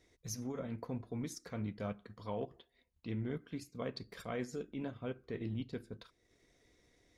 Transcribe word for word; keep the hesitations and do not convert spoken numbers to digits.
Es wurde ein Kompromisskandidat gebraucht, der möglichst weite Kreise innerhalb der Elite vertrat.